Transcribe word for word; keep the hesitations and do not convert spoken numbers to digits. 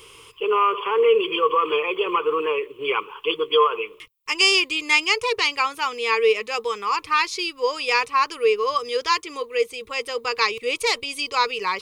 ကျွန်တော်ဆန်းနေနေပြီးတော့သွားမယ်အဲ့ကျမှသူတို့နဲ့ညှိရမှာတိတ်မပြောရသေးဘူးအငယ်ဒီနိုင်ငံထိပ်ပိုင်းကောင်းဆောင်နေရာတွေအတွက်ပေါ့နော်ထားရှိဖို့ရာထားသူတွေကိုအမျိုးသားဒီမိုကရေစီဖွဲ့ချုပ်ဘက်ကရွေးချယ်ပြီးစီးသွားပြီလား